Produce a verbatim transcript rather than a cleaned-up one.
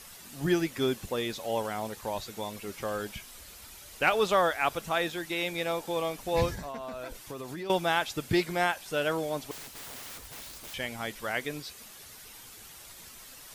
really good plays all around across the Guangzhou Charge. That was our appetizer game, you know, quote unquote, uh, for the real match, the big match that everyone's with, the Shanghai Dragons.